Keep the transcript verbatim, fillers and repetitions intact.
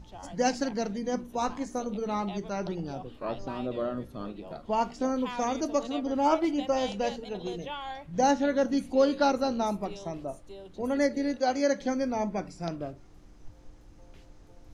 दहशतगर्दी ने पाकिस्तान बदनाम किया दुनिया ते पाकिस्तान दा बड़ा नुकसान किया पाकिस्तान नुकसान ते पाकिस्तान बदनाम भी किया इस दहशतगर्दी ने दहशतगर्दी कोई करदा नाम पाकिस्तान दा उन्होंने इतनी दाड़ियां रखियां उनके नाम पाकिस्तान दा